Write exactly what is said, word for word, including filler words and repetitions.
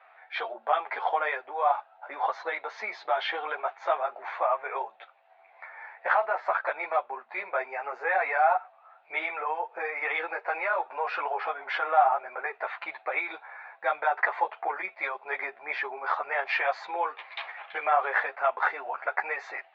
שרובם ככל הידוע היו חסרי בסיס באשר למצב הגופה ועוד. אחד השחקנים הבולטים בעניין הזה היה, מי אם לא, יאיר נתניהו, בנו של ראש הממשלה, הממלא תפקיד פעיל גם בהתקפות פוליטיות נגד מי שהוא מכנה אנשי השמאל במערכת הבחירות לכנסת.